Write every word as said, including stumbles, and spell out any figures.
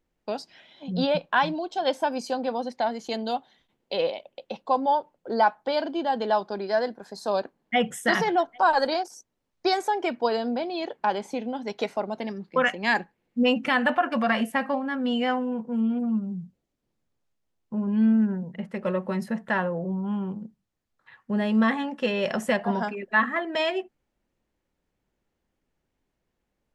Y hay mucha de esa visión que vos estabas diciendo, eh, es como la pérdida de la autoridad del profesor. Exacto. Entonces los padres piensan que pueden venir a decirnos de qué forma tenemos que por, enseñar. Me encanta porque por ahí sacó una amiga un, un, un este, colocó en su estado un, una imagen que, o sea, como Ajá. que vas al médico